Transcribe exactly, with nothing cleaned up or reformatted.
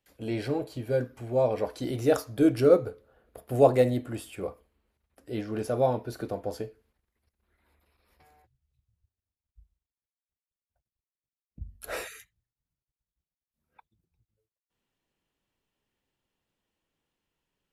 les gens qui veulent pouvoir, genre qui exercent deux jobs pour pouvoir gagner plus, tu vois. Et je voulais savoir un peu ce que t'en pensais.